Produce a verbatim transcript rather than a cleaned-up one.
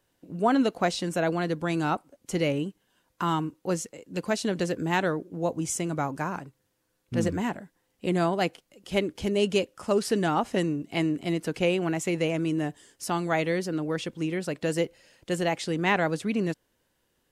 one of the questions that I wanted to bring up today um, was the question of, does it matter what we sing about God? Does mm. it matter? You know, like, can can they get close enough and, and, and it's okay? When I say they, I mean the songwriters and the worship leaders. Like, does it does it actually matter? I was reading this.